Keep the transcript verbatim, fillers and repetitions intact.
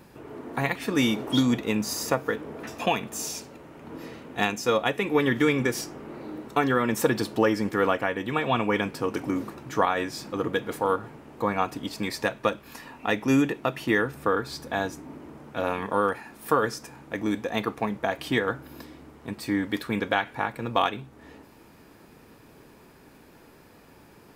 I actually glued in separate points. And so I think when you're doing this on your own, instead of just blazing through it like I did, you might want to wait until the glue dries a little bit before going on to each new step. But I glued up here first, as um, or first I glued the anchor point back here into between the backpack and the body.